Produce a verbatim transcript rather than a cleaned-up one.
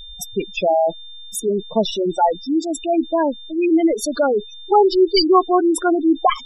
picture, some questions like, you just gave birth three minutes ago, when do you think your body's going to be back